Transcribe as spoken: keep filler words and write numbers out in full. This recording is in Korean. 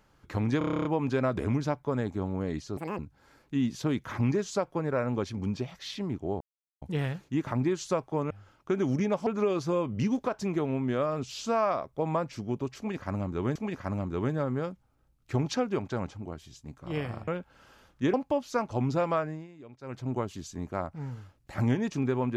경제범죄나 뇌물사건의 경우에 있어서는 이 소위 강제수사권이라는 것이 문제의 핵심이고 예. 이 강제수사권을 그런데 우리는 허를 들어서 미국 같은 경우면 수사권만 주고도 충분히 가능합니다. 왜 충분히 가능합니다. 왜냐하면 경찰도 영장을 청구할 수 있으니까. 예. 헌법상 검사만이 영장을 청구할 수 있으니까 음. 당연히 중대범죄